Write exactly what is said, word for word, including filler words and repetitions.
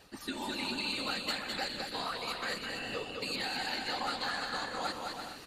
سوري وتحبا صالحا نؤتها أجرها مرة